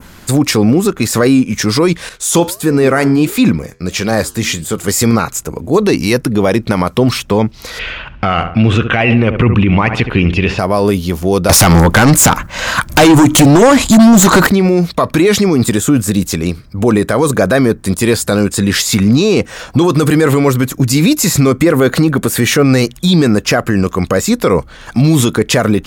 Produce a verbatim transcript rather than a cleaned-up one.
Звучил музыкой своей и чужой собственные ранние фильмы, начиная с тысяча девятьсот восемнадцатого года, и это говорит нам о том, что а, музыкальная проблематика интересовала его до самого конца. А его кино и музыка к нему по-прежнему интересуют зрителей. Более того, с годами этот интерес становится лишь сильнее. Ну вот, например, вы, может быть, удивитесь, но первая книга, посвященная именно Чаплину-композитору, «Музыка Чарли